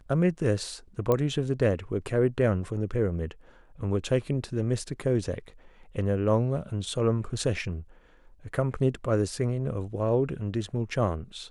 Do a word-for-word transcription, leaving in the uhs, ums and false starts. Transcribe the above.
Amid this, the bodies of the dead were carried down from the pyramid, and were taken to the Mister Kozak in a long and solemn procession, accompanied by the singing of wild and dismal chants.